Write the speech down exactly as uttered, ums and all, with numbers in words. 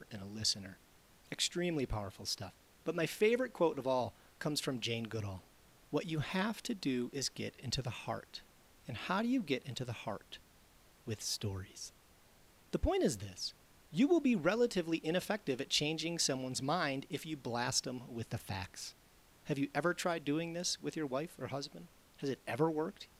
and a listener. Extremely powerful stuff. But my favorite quote of all comes from Jane Goodall. What you have to do is get into the heart. And how do you get into the heart? With stories. The point is this. You will be relatively ineffective at changing someone's mind if you blast them with the facts. Have you ever tried doing this with your wife or husband? Has it ever worked?